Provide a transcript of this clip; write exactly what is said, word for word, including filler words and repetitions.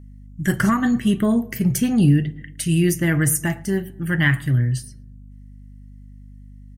The common people continued to use their respective vernaculars.